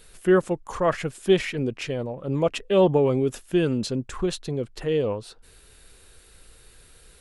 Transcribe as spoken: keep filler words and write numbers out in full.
fearful crush of fish in the channel, and much elbowing with fins and twisting of tails.